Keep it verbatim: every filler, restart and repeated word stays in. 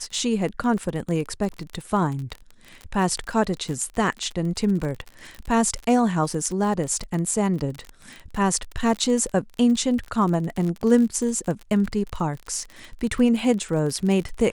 streets she had confidently expected to find, past cottages thatched and timbered, past alehouses latticed and sanded, past patches of ancient common and glimpses of empty parks, between hedgerows made thick